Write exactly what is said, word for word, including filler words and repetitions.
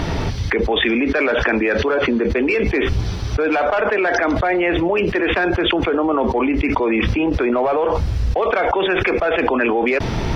que posibilita las candidaturas independientes. Entonces, la parte de la campaña es muy interesante, es un fenómeno político distinto, innovador. Otra cosa es que pase con el gobierno.